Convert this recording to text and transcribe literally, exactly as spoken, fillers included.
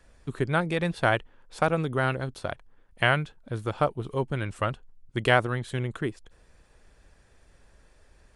who could not get inside, sat on the ground outside, and, as the hut was open in front, the gathering soon increased.